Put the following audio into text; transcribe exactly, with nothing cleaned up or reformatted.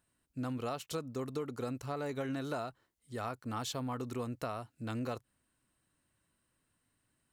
ನಮ್ ರಾಷ್ಟ್ರದ್ ದೊಡ್ದೊಡ್ ಗ್ರಂಥಾಲಯಗಳ್ನೆಲ್ಲ ಯಾಕ್ ನಾಶ ಮಾಡುದ್ರು ಅಂತ ನಂಗರ್ಥ